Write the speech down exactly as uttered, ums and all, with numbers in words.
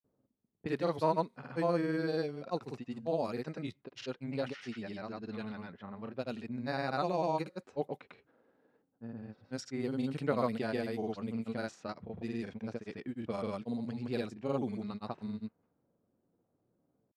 Peter Jakobsson har ju alltid varit en ytterst engagerad människa. Han har varit väldigt nära laget och eh, jag skrev min krönika igår som ni kan läsa på D F punkt se utförligt om hela situationen att han